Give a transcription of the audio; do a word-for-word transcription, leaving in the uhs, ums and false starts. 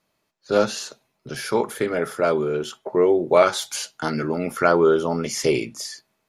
Thus, the short female flowers grow wasps and the long flowers only seeds.